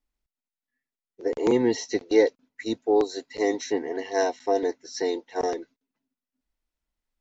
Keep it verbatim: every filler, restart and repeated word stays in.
The aim is to get people's attention and have fun at the same time.